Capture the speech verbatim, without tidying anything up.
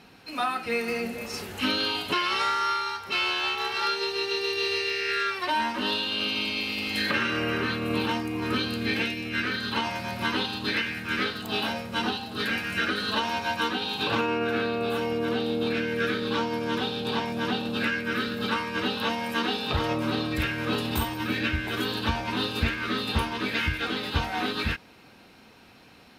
Markets.